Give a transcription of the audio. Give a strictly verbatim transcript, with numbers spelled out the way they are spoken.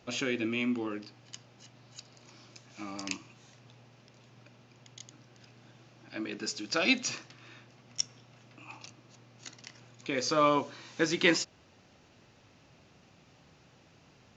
I'll show you the main board. Um, I made this too tight. Okay, so as you can see,